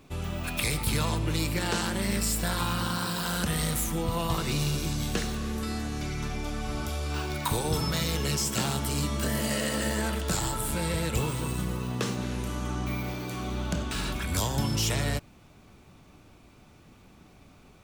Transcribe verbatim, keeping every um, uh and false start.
Che ti obbliga a restare fuori come l'estati per davvero. Non c'è